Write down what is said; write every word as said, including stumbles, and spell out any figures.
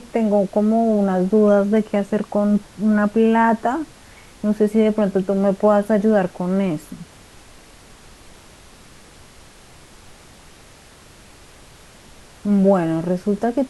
tengo como unas dudas de qué hacer con una plata. No sé si de pronto tú me puedas ayudar con eso. Bueno, resulta que